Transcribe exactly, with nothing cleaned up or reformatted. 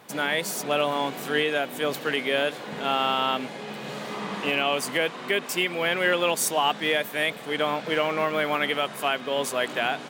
It's nice, let alone three. That feels pretty good. Um, you know, it was a good, good team win. We were a little sloppy, I think. We don't, we don't normally want to give up five goals like that.